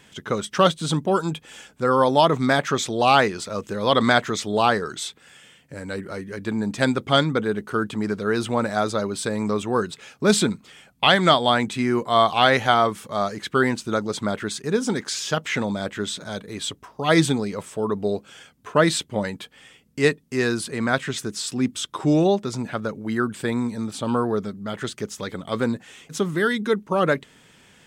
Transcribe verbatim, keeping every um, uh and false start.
Because trust is important. There are a lot of mattress lies out there, a lot of mattress liars. And I, I, I didn't intend the pun, but it occurred to me that there is one as I was saying those words. Listen, I am not lying to you. Uh, I have uh, experienced the Douglas mattress. It is an exceptional mattress at a surprisingly affordable price point. It is a mattress that sleeps cool, doesn't have that weird thing in the summer where the mattress gets like an oven. It's a very good product.